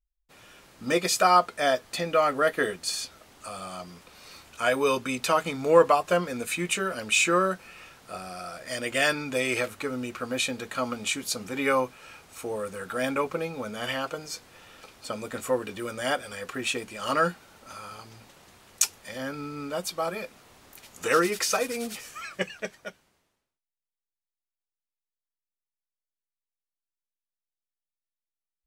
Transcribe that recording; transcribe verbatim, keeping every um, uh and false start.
Make a stop at Tin Dog Records. Um, I will be talking more about them in the future, I'm sure. Uh, and again, they have given me permission to come and shoot some video for their grand opening when that happens. So I'm looking forward to doing that, and I appreciate the honor. Um, and that's about it. Very exciting!